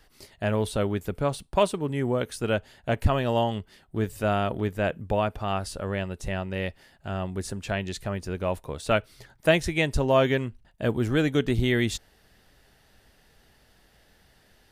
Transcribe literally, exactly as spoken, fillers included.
and also with the poss possible new works that are, are coming along with uh, with that bypass around the town there, um, with some changes coming to the golf course. So thanks again to Logan. It was really good to hear his